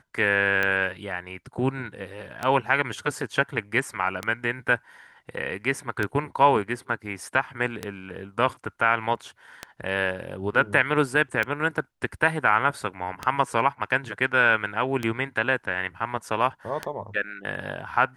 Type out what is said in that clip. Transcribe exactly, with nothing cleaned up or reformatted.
آه، يعني تكون آه، اول حاجه مش قصه شكل الجسم، على قد انت آه، جسمك يكون قوي، جسمك يستحمل ال- الضغط بتاع الماتش. آه، وده مم. بتعمله ازاي؟ بتعمله ان انت بتجتهد على نفسك. ما هو محمد صلاح ما كانش كده من اول يومين ثلاثه، يعني محمد صلاح اه طبعا. كان آه، حد